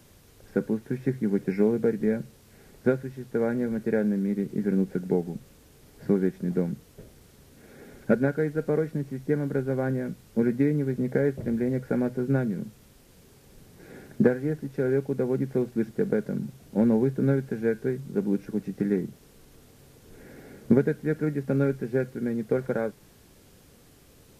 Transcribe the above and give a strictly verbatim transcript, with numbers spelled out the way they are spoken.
сопутствующих его тяжелой борьбе за существование в материальном мире и вернуться к Богу, в свой вечный дом. Однако из-за порочной системы образования у людей не возникает стремления к самоосознанию. Даже если человеку доводится услышать об этом, он, увы, становится жертвой заблудших учителей. В этот век люди становятся жертвами не только раз